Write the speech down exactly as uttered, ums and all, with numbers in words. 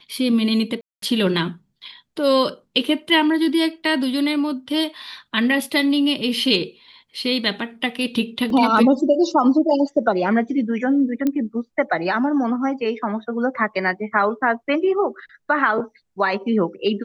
সে মেনে নিতে পারছিল না। তো এক্ষেত্রে আমরা যদি একটা দুজনের মধ্যে আন্ডারস্ট্যান্ডিং এ এসে সেই ব্যাপারটাকে ঠিকঠাক হ্যাঁ, ভাবে, আমরা যদি একটা সমঝোতায় আসতে পারি, আমরা যদি দুজন দুজনকে বুঝতে পারি, আমার মনে হয় যে এই সমস্যাগুলো থাকে না, যে হাউস হাজবেন্ডই হোক বা হাউস ওয়াইফই হোক, এই